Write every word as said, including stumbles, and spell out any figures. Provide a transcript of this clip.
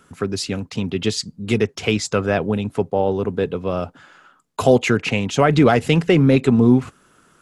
for this young team to just get a taste of that winning football, a little bit of a culture change. So I do. I think they make a move.